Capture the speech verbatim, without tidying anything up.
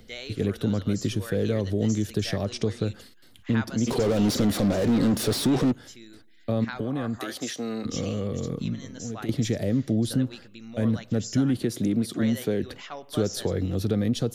elektromagnetische Felder, Wohngifte, Schadstoffe und Mikroorganismen vermeiden und versuchen, ähm, ohne, einen technischen, äh, ohne technische Einbußen ein natürliches Lebensumfeld zu erzeugen. Also der Mensch hat